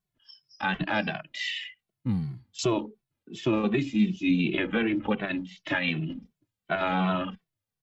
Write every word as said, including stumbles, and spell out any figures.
an adult. Mm. So, so this is a, a very important time uh,